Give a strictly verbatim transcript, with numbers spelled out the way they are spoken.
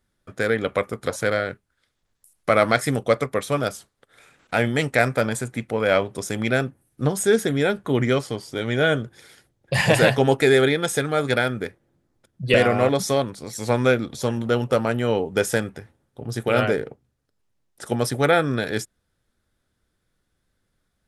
delantera y la parte trasera para máximo cuatro personas. A mí me encantan ese tipo de autos. Se miran, no sé, se miran curiosos, se miran, o sea, como que deberían de ser más grande, pero no Ya, lo son. o sea, Son de, son de un tamaño decente, como si fueran claro. de, como si fueran